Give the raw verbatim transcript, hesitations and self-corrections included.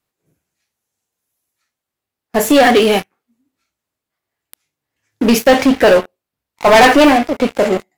हंसी आ रही है, बिस्तर ठीक करो, कबाड़ा किया ना तो ठीक कर लो।